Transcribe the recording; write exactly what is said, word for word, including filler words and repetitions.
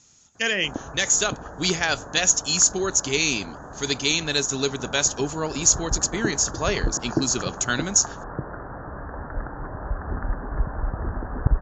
Kidding. Next up, we have Best Esports Game, for the game that has delivered the best overall esports experience to players, inclusive of tournaments,